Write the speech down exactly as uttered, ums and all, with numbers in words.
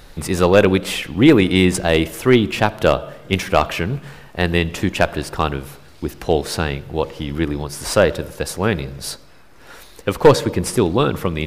This is a letter which really is a three-chapter introduction, and then two chapters kind of with Paul saying what he really wants to say to the Thessalonians. Of course, we can still learn from the